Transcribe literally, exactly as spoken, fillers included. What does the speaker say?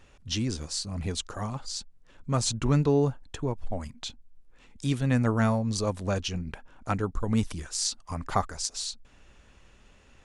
Jesus on his cross must dwindle to a point, even in the realms of legend under Prometheus on Caucasus.